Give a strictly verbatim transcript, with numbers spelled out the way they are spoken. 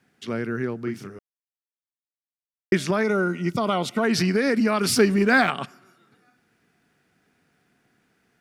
later, he'll be through. Days later, you thought I was crazy then, you ought to see me now.